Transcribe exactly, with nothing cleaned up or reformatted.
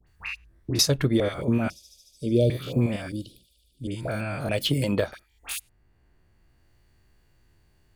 bisatu bya ebyali kkumi na bibiri na kyenda.